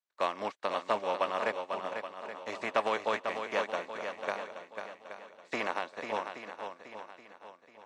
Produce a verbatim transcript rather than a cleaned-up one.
kaan mustana savuavana reppuna. Ei siitä voi oikein kieltäytyäkään. Siinähän se on.